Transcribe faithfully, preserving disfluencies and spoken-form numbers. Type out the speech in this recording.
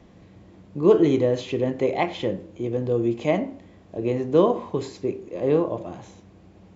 good leaders shouldn't take action even though we can against those who speak ill of us